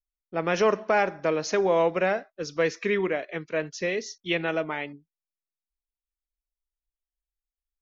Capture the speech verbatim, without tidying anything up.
La major part de la seva obra es va escriure en francès i en alemany.